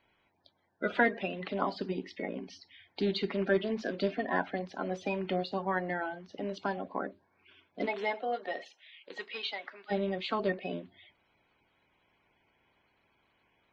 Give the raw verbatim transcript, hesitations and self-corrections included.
Referred pain can also be experienced due to convergence of different afferents on the same dorsal horn neurons in the spinal cord. An example of this is a patient complaining of shoulder pain